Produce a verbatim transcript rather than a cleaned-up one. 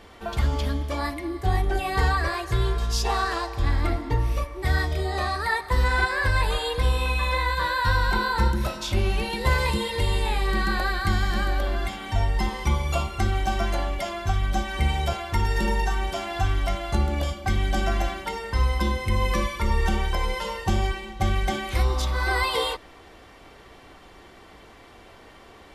长长短短呀一下看，那个带了迟来了。看柴